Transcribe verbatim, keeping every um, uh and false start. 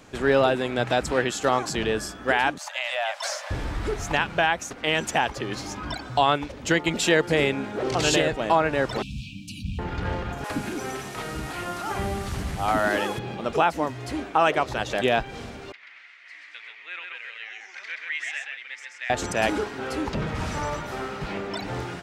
He's realizing that that's where his strong suit is. Grabs and yeah. snapbacks and tattoos on drinking champagne on an airplane. On an airplane. Alrighty. On the platform, I like up smash there. Yeah. Dash attack.